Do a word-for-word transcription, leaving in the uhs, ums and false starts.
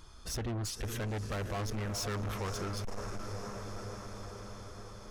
The city was defended by Bosnian Serb forces.